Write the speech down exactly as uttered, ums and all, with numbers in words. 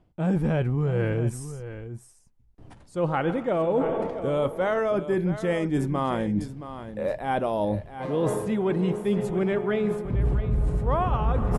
I've had worse. So how did it go? The Pharaoh didn't change his mind at all. We'll see what he thinks when it rains frogs.